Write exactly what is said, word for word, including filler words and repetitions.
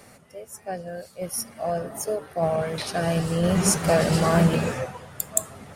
This color is also called Chinese carmine.